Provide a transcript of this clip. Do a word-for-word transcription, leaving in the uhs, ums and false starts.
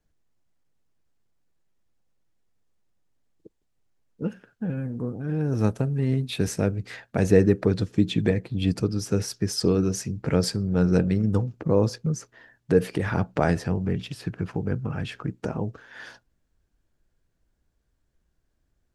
É, go- é, exatamente, sabe? Mas aí depois do feedback de todas as pessoas, assim, próximas a mim, não próximas, deve que, rapaz, realmente esse perfume é mágico e tal.